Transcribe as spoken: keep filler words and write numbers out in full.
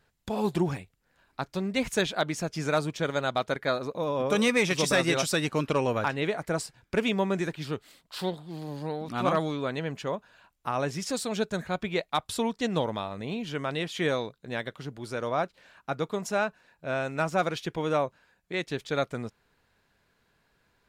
Pol druhej. A to nechceš, aby sa ti zrazu červená baterka o, to nevieš, či sa ide, čo sa ide kontrolovať. A nevie, a teraz prvý moment je taký, že čo otvoravujú a neviem čo. Ale zistil som, že ten chlapík je absolútne normálny, že ma nešiel nejak akože buzerovať a dokonca e, na záver ešte povedal, viete, včera ten